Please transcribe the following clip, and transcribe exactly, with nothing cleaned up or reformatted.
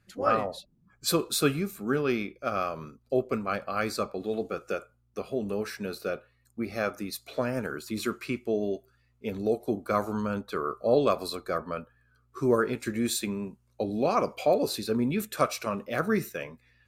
twice. Wow. So, so you've really um, opened my eyes up a little bit that the whole notion is that we have these planners. These are people in local government or all levels of government who are introducing a lot of policies. I mean, you've touched on everything